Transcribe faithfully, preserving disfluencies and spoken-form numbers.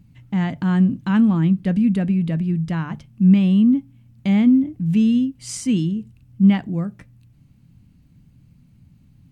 at on online, w w w dot maine n v c network